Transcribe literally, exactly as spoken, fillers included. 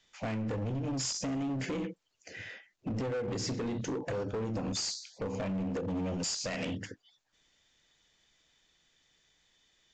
find the minimum spanning tree. There are basically two algorithms for finding the minimum spanning tree.